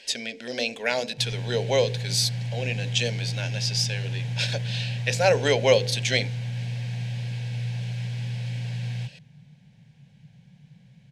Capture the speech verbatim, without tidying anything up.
to remain grounded to the real world, because owning a gym is not necessarily, it's not a real world, it's a dream.